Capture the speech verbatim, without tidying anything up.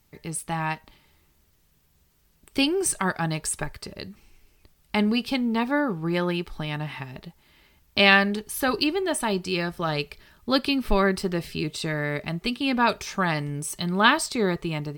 is that things are unexpected and we can never really plan ahead. And so even this idea of like looking forward to the future and thinking about trends, and last year at the end of